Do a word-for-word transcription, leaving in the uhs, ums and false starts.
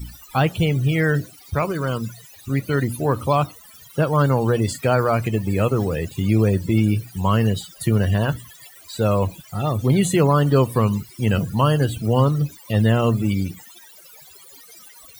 I came here probably around three thirty, four o'clock. That line already skyrocketed the other way to U A B minus two and a half. So wow. When you see a line go from, you know, minus one and now the